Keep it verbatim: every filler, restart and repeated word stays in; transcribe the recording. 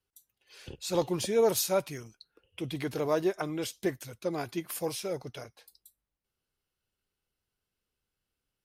Se la considera versàtil, tot i que treballa en un espectre temàtic força acotat.